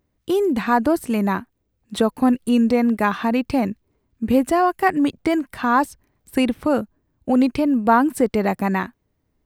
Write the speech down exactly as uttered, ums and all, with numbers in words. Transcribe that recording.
ᱤᱧ ᱫᱷᱟᱫᱚᱥ ᱞᱮᱱᱟ ᱡᱚᱠᱷᱚᱱ ᱤᱧᱨᱮᱱ ᱜᱟᱹᱦᱟᱨᱤ ᱴᱷᱮᱱ ᱵᱷᱮᱡᱟᱣᱟᱠᱟᱫ ᱢᱤᱫᱴᱟᱝ ᱠᱷᱟᱥ ᱥᱤᱨᱯᱷᱟᱹ ᱩᱱᱤ ᱴᱷᱮᱱ ᱵᱟᱝ ᱥᱮᱴᱮᱨ ᱟᱠᱟᱱᱟ ᱾